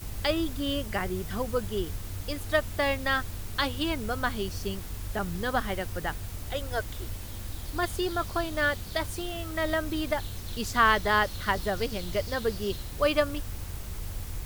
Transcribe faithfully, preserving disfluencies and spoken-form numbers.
ꯑꯩꯒꯤ ꯒꯥꯔꯤ ꯊꯧꯕꯒꯤ ꯏꯟꯁꯇ꯭ꯔꯛꯇꯔꯅ ꯑꯍꯦꯟꯕ ꯃꯍꯩꯁꯤꯡ ꯇꯝꯅꯕ ꯍꯥꯏꯔꯛꯄꯗ ꯑꯩ ꯉꯛꯈꯤ꯫ ꯃꯁꯤ ꯃꯈꯣꯏꯅ ꯇꯁꯦꯡꯅ ꯂꯝꯕꯤꯗ ꯏꯁꯥꯗ ꯊꯥꯖꯕ ꯍꯦꯟꯒꯠꯅꯕꯒꯤ ꯑꯣꯏꯔꯝꯃꯤ꯫